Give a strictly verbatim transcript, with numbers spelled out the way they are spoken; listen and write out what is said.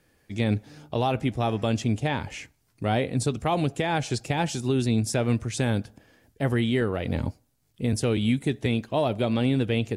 Again, a lot of people have a bunch in cash, right? And so the problem with cash is cash is losing seven percent every year right now. And so you could think, oh, I've got money in the bank at